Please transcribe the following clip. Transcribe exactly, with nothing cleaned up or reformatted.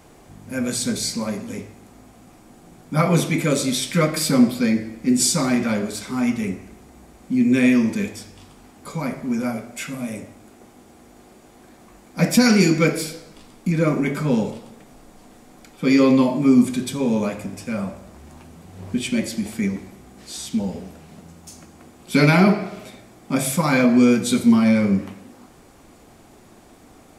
ever so slightly. That was because you struck something inside I was hiding. You nailed it, quite without trying. I tell you, but you don't recall, for you're not moved at all, I can tell, which makes me feel small. So now I fire words of my own.